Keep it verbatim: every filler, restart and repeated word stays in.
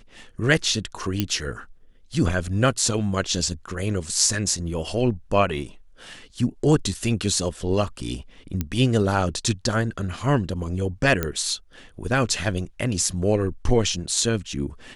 Wretched creature, you have not so much as a grain of sense in your whole body. You ought to think yourself lucky in being allowed to dine unharmed among your betters, without having any smaller portion served you